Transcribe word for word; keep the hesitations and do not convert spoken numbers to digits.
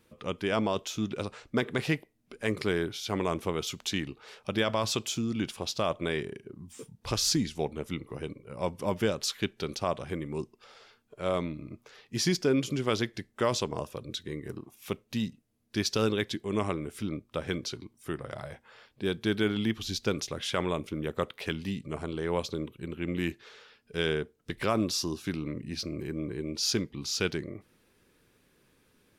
og det er meget tydeligt. Altså, man, man kan ikke anklage Shyamalan for at være subtil, og det er bare så tydeligt fra starten af, præcis hvor den her film går hen, og, og hvert skridt, den tager der hen imod. Um, I sidste ende synes jeg faktisk ikke, det gør så meget for den til gengæld, fordi det er stadig en rigtig underholdende film derhen til, føler jeg. Det er, det, det er lige præcis den slags Shyamalan-film, jeg godt kan lide, når han laver sådan en, en rimelig øh, begrænset film i sådan en, en simpel setting.